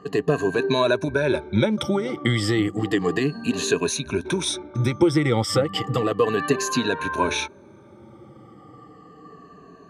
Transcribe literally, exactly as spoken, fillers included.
Jetez pas vos vêtements à la poubelle, même troués, usés ou démodés, ils se recyclent tous. Déposez-les en sac dans la borne textile la plus proche.